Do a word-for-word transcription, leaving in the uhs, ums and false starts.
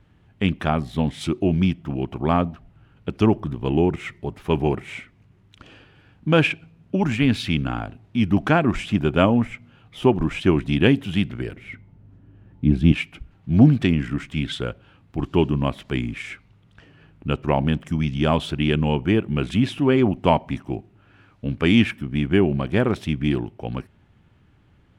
em casos onde se omite o outro lado, a troco de valores ou de favores. Mas urge ensinar e educar os cidadãos sobre os seus direitos e deveres. Existe muita injustiça por todo o nosso país. Naturalmente que o ideal seria não haver, mas isso é utópico. Um país que viveu uma guerra civil como a